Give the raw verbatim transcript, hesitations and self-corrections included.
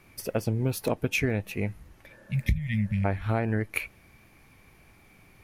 as a missed opportunity, including by Heinrich.